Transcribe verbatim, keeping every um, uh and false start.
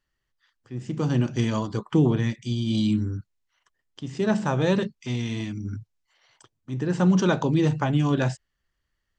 principios de, no- eh, de octubre, y quisiera saber, eh, me interesa mucho la comida española,